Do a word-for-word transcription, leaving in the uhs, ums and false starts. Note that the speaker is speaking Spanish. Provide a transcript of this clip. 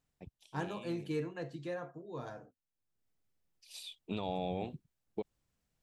¿A Ah, no, el quién? que era una chica era Puar. No.